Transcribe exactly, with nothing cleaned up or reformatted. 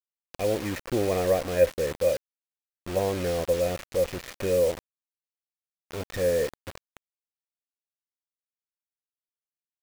I won't use cool when I write my essay, but long now, the last brush is still. Okay.